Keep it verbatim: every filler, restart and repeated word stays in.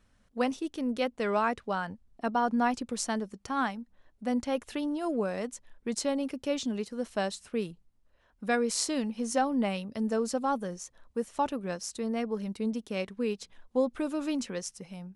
When he can get the right one about ninety percent of the time, then take three new words, returning occasionally to the first three. Very soon his own name and those of others, with photographs to enable him to indicate which, will prove of interest to him.